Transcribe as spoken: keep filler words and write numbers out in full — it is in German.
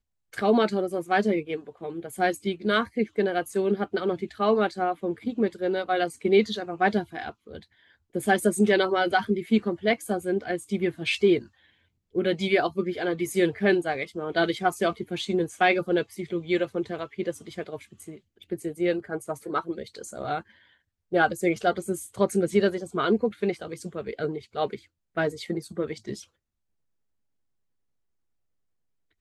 Traumata oder sowas weitergegeben bekommen. Das heißt, die Nachkriegsgenerationen hatten auch noch die Traumata vom Krieg mit drin, weil das genetisch einfach weitervererbt wird. Das heißt, das sind ja nochmal Sachen, die viel komplexer sind, als die wir verstehen. Oder die wir auch wirklich analysieren können, sage ich mal. Und dadurch hast du ja auch die verschiedenen Zweige von der Psychologie oder von Therapie, dass du dich halt darauf spezi- spezialisieren kannst, was du machen möchtest. Aber ja, deswegen, ich glaube, das ist trotzdem, dass jeder sich das mal anguckt, finde ich, glaube ich, super wichtig. Also nicht, glaube ich, weiß ich, finde ich super wichtig.